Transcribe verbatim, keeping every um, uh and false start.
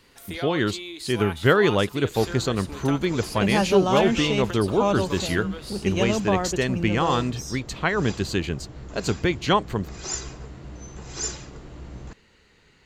Employers say they're very likely to focus on improving the financial well-being of their workers this year in ways that extend beyond retirement decisions. That's a big jump from...